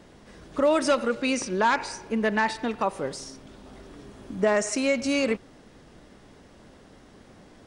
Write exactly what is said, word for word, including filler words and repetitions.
Crores of rupees lapse in the national coffers. The C A G